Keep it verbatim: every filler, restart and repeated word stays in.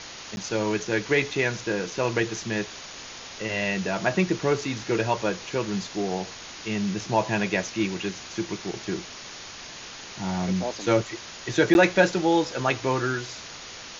And so it's a great chance to celebrate the Smith. And um, I think the proceeds go to help a children's school in the small town of Gasquet, which is super cool too. Um, That's awesome. So if, you, so if you like festivals and like boaters,